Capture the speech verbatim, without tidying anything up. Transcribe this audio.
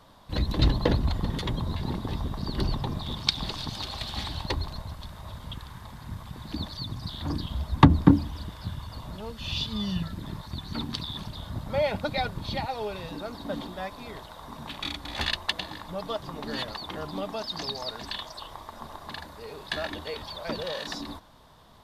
No shoot. Man, look how shallow it is. I'm touching back here. My butt's on the ground, or my butt's in the water. Dude, it's not the day to try this.